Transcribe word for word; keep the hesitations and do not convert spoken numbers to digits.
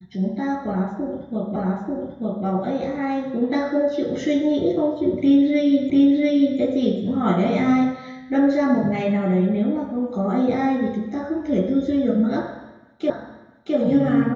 Chúng ta quá phụ thuộc quá phụ thuộc vào a i, chúng ta không chịu suy nghĩ, không chịu tư duy tư duy cái gì cũng hỏi a i. Đâm ra một ngày nào đấy nếu mà không có a i thì chúng ta không thể tư duy được nữa, kiểu kiểu như là